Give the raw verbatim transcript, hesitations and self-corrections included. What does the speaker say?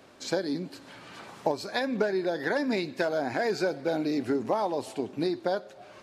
szerint az emberileg reménytelen helyzetben lévő választott népet